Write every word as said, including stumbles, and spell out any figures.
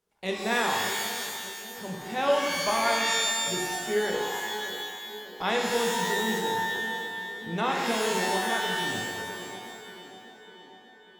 And now, compelled by the Spirit, I am going to Jerusalem, not knowing what will happen to me.